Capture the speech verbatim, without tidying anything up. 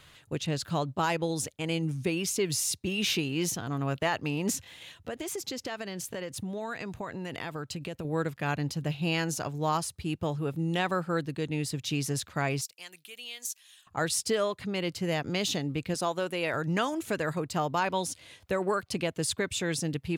which has called Bibles an invasive species. I don't know what that means, but this is just evidence that it's more important than ever to get the Word of God into the hands of lost people who have never heard the good news of Jesus Christ. And the Gideons are still committed to that mission because although they are known for their hotel Bibles, their work to get the scriptures into people's